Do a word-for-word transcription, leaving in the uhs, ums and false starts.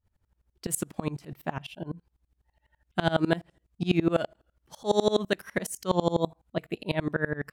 disappointed fashion. Um, you pull the crystal, like the amber